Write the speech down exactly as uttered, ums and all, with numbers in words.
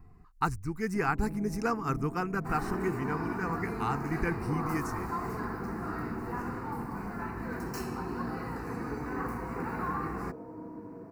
আজ দু কেজি আটা কিনেছিলাম আর দোকানদার তার সঙ্গে বিনামূল্যে আমাকে আধ লিটার ঘি দিয়েছে।